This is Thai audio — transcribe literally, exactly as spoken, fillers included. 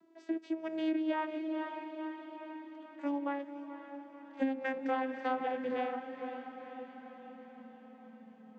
รู้ไหมเรื่องนั้นการทำอะไรไปแล้ว